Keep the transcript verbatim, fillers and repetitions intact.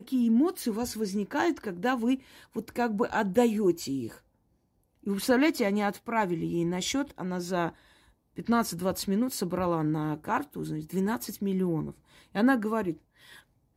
Какие эмоции у вас возникают, когда вы вот как бы отдаете их? И вы представляете, они отправили ей на счет, она за пятнадцать-двадцать минут собрала на карту, значит, двенадцать миллионов. И она говорит: